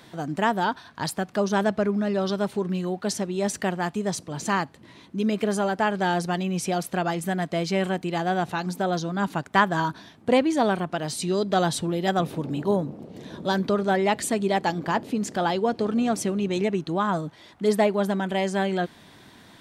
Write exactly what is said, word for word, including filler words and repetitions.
D'entrada, ha estat causada per una llosa de formigó que s'havia esquerdat i desplaçat. Dimecres a la tarda es van iniciar els treballs de neteja i retirada de fangs de la zona afectada, previs a la reparació de la solera del formigó. L'entorn del llac seguirà tancat fins que l'aigua torni al seu nivell habitual. Des d'Aigües de Manresa i la